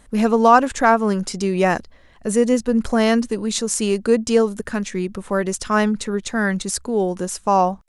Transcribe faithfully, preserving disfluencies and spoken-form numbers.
We have a lot of traveling to do yet, as it has been planned that we shall see a good deal of the country before it is time to return to school this fall.